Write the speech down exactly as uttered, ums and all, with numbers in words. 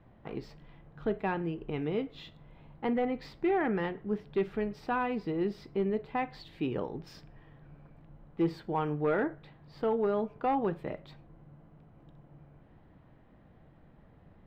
Click on the image and then experiment with different sizes in the text fields. This one worked, so we'll go with it.